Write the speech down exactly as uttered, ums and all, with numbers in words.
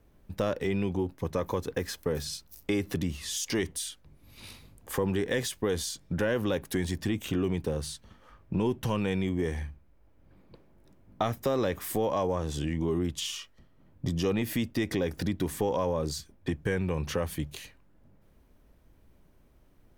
enter Enugu Port Harcourt Express A three straight. From the express, drive like twenty-three kilometers, no turn anywhere. After like four hours, you go reach. The journey fee take like three to four hours, depend on traffic.